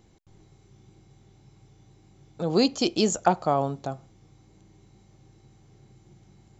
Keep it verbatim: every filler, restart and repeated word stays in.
выйти из аккаунта